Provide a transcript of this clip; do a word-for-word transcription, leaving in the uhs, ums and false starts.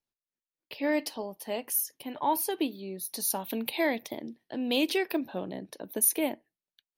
Keratolytics can also be used to soften keratin, a major component of the skin.